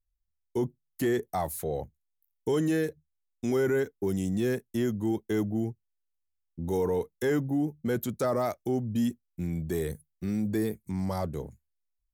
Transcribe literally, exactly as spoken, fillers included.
Okafọ, onye nwere onyinye ịgụ egwu, gụrụ egwu metụtara obi nde ndị mmadụ.